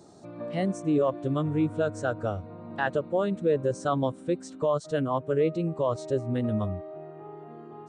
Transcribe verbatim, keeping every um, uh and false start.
Hence the optimum reflux occurs at a point where the sum of fixed cost and operating cost is minimum.